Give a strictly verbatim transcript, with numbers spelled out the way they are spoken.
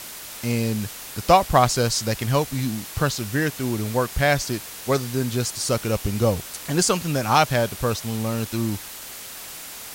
and the thought process that can help you persevere through it and work past it rather than just to suck it up and go. And it's something that I've had to personally learn through